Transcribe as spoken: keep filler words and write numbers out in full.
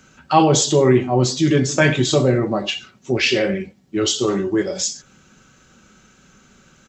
our story. Our students, thank you so very much for sharing your story with us.